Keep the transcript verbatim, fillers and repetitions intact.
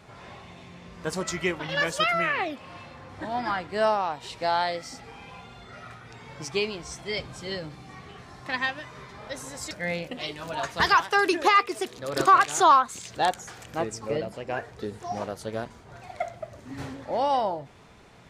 That's what you get when you mess with me. Oh my gosh, guys. He's gave me a stick, too. Can I have it? This is a super great. Hey, know what else I, I got? got thirty packets of hot sauce. That's, that's Dude, good. Know what else I got? Dude, know what else I got? Oh.